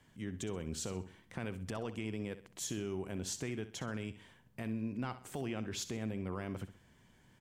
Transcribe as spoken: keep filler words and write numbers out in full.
you're doing. So kind of delegating it to an estate attorney and not fully understanding the ramifications.